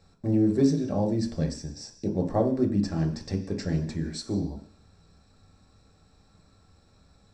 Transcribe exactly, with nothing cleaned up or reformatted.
When you have visited all these places, it will probably be time to take the train to your school.